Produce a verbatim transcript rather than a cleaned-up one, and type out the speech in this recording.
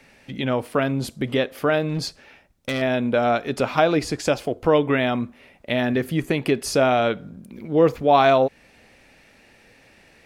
You know, friends beget friends, and uh, it's a highly successful program. And if you think it's uh, worthwhile,